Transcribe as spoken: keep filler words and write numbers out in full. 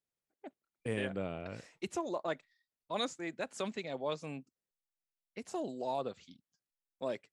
And yeah. uh, it's a lot. Like honestly, that's something I wasn't. It's a lot of heat. Like